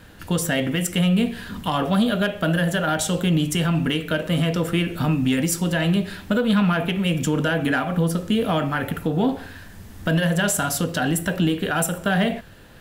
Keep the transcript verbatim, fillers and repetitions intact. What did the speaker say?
को साइडवेज कहेंगे। और वहीं अगर पंद्रह हज़ार आठ सौ के नीचे हम ब्रेक करते हैं तो फिर हम बेयरिश हो जाएंगे, मतलब यहाँ मार्केट में एक जोरदार गिरावट हो सकती है और मार्केट को वो पंद्रह हज़ार सात सौ चालीस तक लेके आ सकता है।